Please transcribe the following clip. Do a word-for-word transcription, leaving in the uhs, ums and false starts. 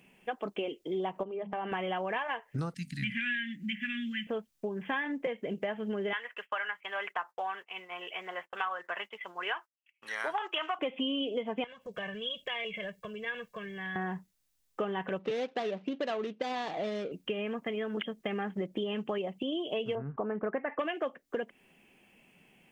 ¿no? Porque la comida estaba mal elaborada. No te creo. Dejaban, dejaban huesos punzantes en pedazos muy grandes que fueron haciendo el tapón en el, en el estómago del perrito y se murió. Yeah. Hubo un tiempo que sí les hacíamos su carnita y se las combinábamos con la con la croqueta y así, pero ahorita eh, que hemos tenido muchos temas de tiempo y así, ellos uh-huh. comen croqueta, comen co- croqueta